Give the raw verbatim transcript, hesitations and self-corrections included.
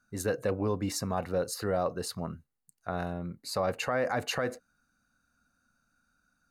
is that there will be some adverts throughout this one. Um, so I've tried, I've tried